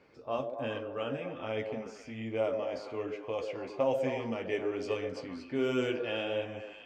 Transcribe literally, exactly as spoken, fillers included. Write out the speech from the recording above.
Up and running, I can see that my storage cluster is healthy, my data resiliency is good, and